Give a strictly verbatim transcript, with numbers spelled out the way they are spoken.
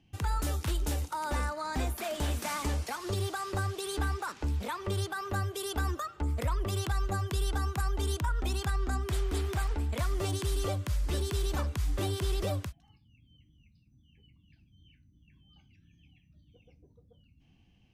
All I wanna say is that rum bidi bum bum bidi bum bum, rum bidi bum bum bidi bum bum, rum bidi bum bum bidi bum bum bidi bum bidi bum bum bim bim bum, rum bidi bidi bidi bidi bum bidi bidi bidi.